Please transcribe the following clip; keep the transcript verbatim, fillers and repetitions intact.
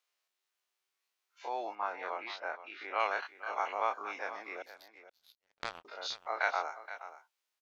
Fou un medievalista i filòleg que parlava fluidament diverses llengües, entre altres el català.